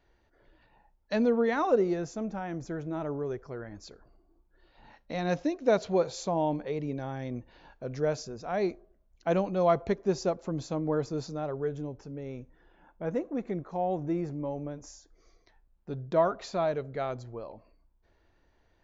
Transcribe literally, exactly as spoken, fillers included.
And the reality is sometimes there's not a really clear answer. And I think that's what Psalm eighty-nine addresses. I I don't know, I picked this up from somewhere, so this is not original to me. But I think we can call these moments the dark side of God's will.